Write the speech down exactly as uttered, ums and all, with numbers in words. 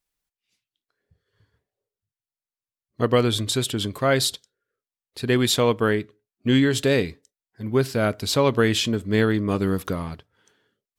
My brothers and sisters in Christ, today we celebrate New Year's Day, and with that, the celebration of Mary, Mother of God.